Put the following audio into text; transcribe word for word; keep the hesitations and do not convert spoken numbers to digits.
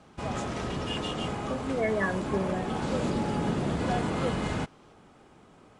ก็พยายามกินแล้ว